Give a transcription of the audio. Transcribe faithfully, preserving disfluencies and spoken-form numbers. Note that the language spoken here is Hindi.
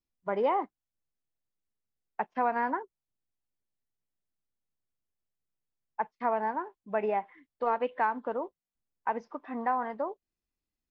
बढ़िया है। अच्छा बना ना। अच्छा बना ना, बढ़िया है। तो आप एक काम करो, अब इसको ठंडा होने दो।